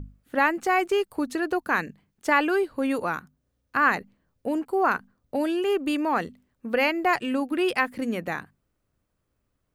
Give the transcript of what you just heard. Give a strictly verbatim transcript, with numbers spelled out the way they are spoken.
ᱯᱷᱨᱟᱱᱪᱟᱭᱡᱤ ᱠᱷᱩᱪᱨᱟᱹ ᱫᱚᱠᱟᱱ ᱪᱟᱹᱞᱩᱭ ᱦᱩᱭᱩᱜᱼᱟ ᱟᱨ ᱩᱱᱠᱩᱣᱟᱜ 'ᱚᱱᱞᱤ ᱵᱤᱢᱚᱞ' ᱵᱨᱮᱱᱰᱟᱜ ᱞᱩᱜᱽᱲᱤᱭ ᱟᱹᱠᱷᱨᱤᱧ ᱮᱫᱟ ᱾